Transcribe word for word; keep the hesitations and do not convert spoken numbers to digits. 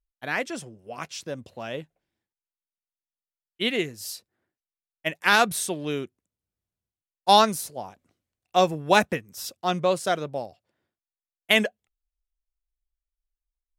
and I just watch them play, it is an absolute onslaught of weapons on both sides of the ball. And